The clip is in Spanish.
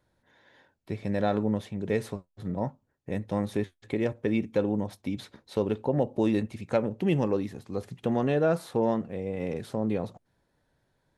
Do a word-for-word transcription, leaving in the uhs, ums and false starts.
te genera algunos ingresos, ¿no? Entonces, quería pedirte algunos tips sobre cómo puedo identificar. Tú mismo lo dices, las criptomonedas son, eh, son, digamos,